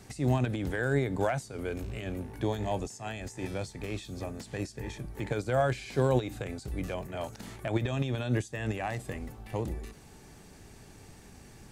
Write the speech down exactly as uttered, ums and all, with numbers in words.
You want to be very aggressive in, in doing all the science, the investigations on the space station, because there are surely things that we don't know, and we don't even understand the I thing totally.